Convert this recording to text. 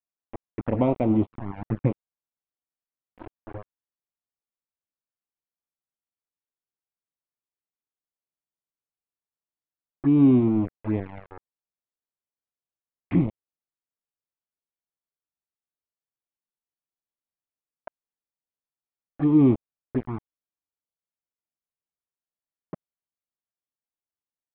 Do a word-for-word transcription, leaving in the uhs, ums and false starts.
diterbangkan justru. Hmm, ya. Hmm.